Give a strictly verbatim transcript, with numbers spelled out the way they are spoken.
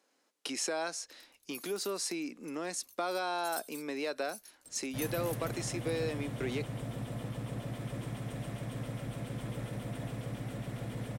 quizás, incluso si no es paga inmediata, si yo te hago partícipe de mi proyecto,